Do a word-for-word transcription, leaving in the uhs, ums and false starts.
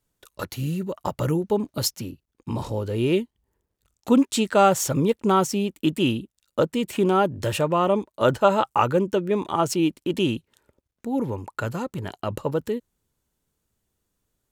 अतीव अपरूपम् अस्ति, महोदये! कुञ्चिका सम्यक् नासीत् इति अतिथिना दशवारम् अधः आगन्तव्यम् आसीत् इति पूर्वं कदापि न अभवत्।